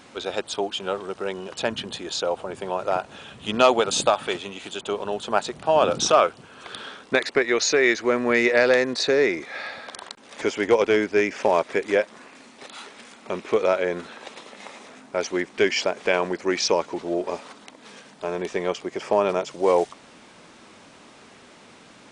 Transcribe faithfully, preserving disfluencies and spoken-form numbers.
as a head torch, you know, to bring attention to yourself or anything like that. You know where the stuff is and you can just do it on automatic pilot. So, next bit you'll see is when we L N T, because we've got to do the fire pit yet and put that in as we've douched that down with recycled water and anything else we could find, and that's well